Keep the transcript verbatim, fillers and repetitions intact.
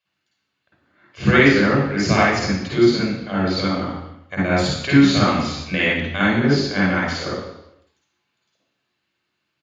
Fraser resides in Tucson, Arizona, and has two sons named Angus and Maxwell.